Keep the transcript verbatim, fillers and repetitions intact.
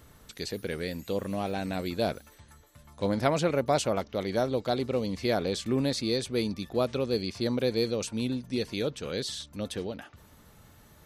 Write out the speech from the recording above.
que se prevé en torno a la Navidad. Comenzamos el repaso a la actualidad local y provincial. Es lunes y es veinticuatro de diciembre de dos mil dieciocho. Es Nochebuena.